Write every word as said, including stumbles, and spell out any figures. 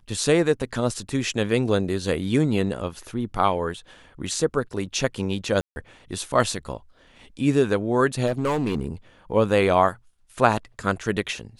To say that the Constitution of England is a union of three powers reciprocally checking each other is farcical. Either the words have no meaning, or they are flat contradictions.